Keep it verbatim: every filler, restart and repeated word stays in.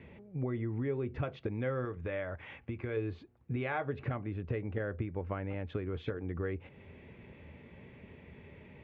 where you really touched a nerve there, because the average companies are taking care of people financially to a certain degree.